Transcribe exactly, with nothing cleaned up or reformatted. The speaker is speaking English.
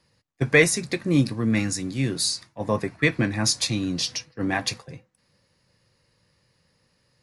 The basic technique remains in use, although the equipment has changed dramatically.